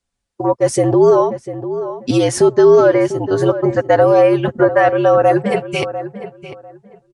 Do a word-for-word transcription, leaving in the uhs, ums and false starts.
como que se endeudó y esos deudores entonces lo contrataron a él, lo explotaron laboralmente